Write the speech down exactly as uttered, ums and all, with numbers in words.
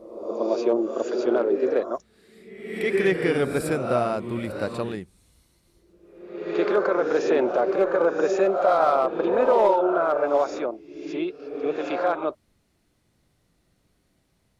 Formación Profesional veintitrés, ¿no? ¿Qué crees que representa tu lista, Charlie? ¿Qué creo que representa? Creo que representa primero una renovación, ¿sí? Si vos te fijás, no